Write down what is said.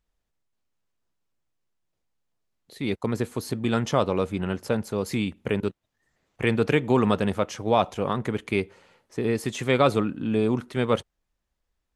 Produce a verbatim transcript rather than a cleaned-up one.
Sì, è come se fosse bilanciato alla fine, nel senso, sì, prendo, prendo tre gol ma te ne faccio quattro, anche perché se, se ci fai caso le ultime partite